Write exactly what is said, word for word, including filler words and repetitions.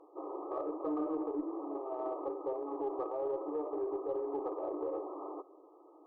इस संबंध में सभी पंचायतों को बताया जाती है, फिर अधिकारियों को बताया जाए।